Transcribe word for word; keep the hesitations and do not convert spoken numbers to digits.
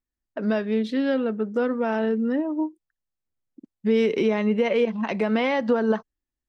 ما بيمشيش الا بالضرب على دماغه. بي يعني ده ايه، جماد ولا